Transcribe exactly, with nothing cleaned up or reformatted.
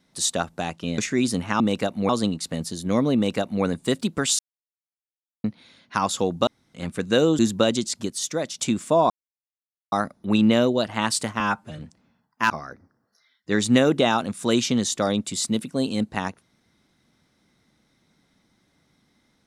the stuff back in. Groceries and how make up more housing expenses normally make up more than fifty percent household budget. And for those whose budgets get stretched too far, we know what has to happen. Hard. There's no doubt inflation is starting to significantly impact